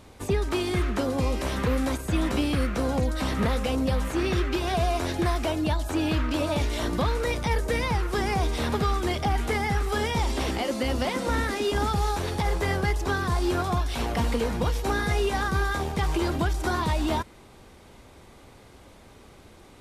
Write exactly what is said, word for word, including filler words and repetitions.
Уносил беду, уносил беду, нагонял тебе, нагонял тебе. Волны эр дэ вэ, волны эр дэ вэ, эр дэ вэ мое, эр дэ вэ твое, как любовь моя, как любовь твоя.